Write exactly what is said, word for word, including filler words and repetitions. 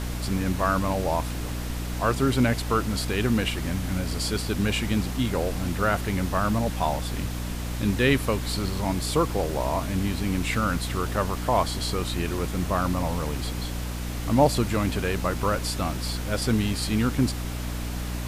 is in the environmental law field. Arthur is an expert in the state of Michigan and has assisted Michigan's EGLE in drafting environmental policy, and Dave focuses on CERCLA law and using insurance to recover costs associated with environmental releases. I'm also joined today by Brett Stuntz, S M E Senior Consultant